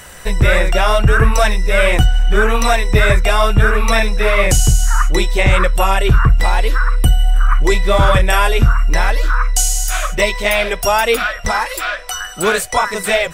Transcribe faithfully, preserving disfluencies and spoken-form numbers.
Dance, gon' do the money dance, do the money dance, gon' do the money dance. We came to party, party. We going nolly, nolly. They came to party, party. Where the sparkers at?